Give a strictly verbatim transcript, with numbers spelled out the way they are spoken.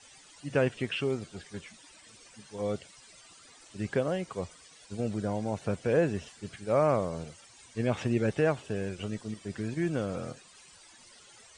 Si t'arrive quelque chose, parce que tu, tu vois, tu fais des conneries quoi. Mais bon, au bout d'un moment ça pèse, et si t'es plus là, euh, les mères célibataires, c'est, j'en ai connu quelques-unes, euh,